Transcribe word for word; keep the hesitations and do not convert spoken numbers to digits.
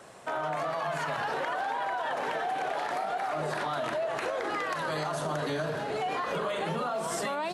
awesome. That was fun. Anybody else want to do it? Wait, who else sings?